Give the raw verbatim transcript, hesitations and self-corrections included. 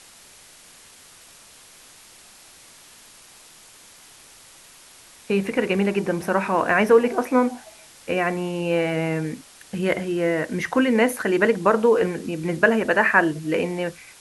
هي فكرة جميلة جدا بصراحة. أنا عايزة أقولك أصلا يعني آم، هي هي مش كل الناس، خلي بالك برضو الم- بالنسبة لها يبقى ده حل، لأن